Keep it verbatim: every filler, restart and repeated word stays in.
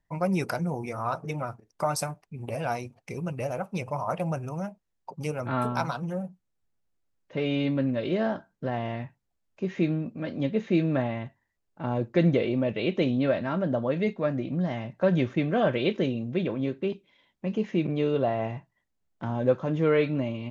Không có nhiều cảnh hù dọa, nhưng mà coi xong mình để lại kiểu mình để lại rất nhiều câu hỏi trong mình luôn á, cũng như là một chút ám Ờ, ảnh nữa. thì mình nghĩ á, là cái phim những cái phim mà ờ, kinh dị mà rẻ tiền như vậy nói, mình đồng ý với quan điểm là có nhiều phim rất là rẻ tiền, ví dụ như cái mấy cái phim như là ờ, The Conjuring nè,